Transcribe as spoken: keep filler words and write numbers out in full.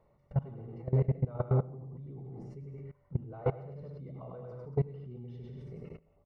experimentelle Nano- und Biophysik und leitete die Arbeitsgruppe Chemische Physik.